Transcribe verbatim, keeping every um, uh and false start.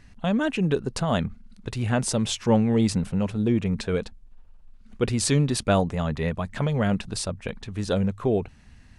I imagined at the time that he had some strong reason for not alluding to it, but he soon dispelled the idea by coming round to the subject of his own accord.